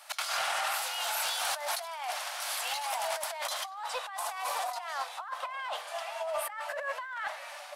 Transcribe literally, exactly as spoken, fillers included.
sixty percent, forty percent discount. Okay, Sakuraba.